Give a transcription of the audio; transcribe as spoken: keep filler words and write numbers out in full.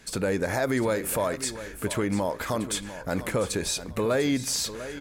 Today, the heavyweight fight between Mark Hunt and Curtis Blaydes.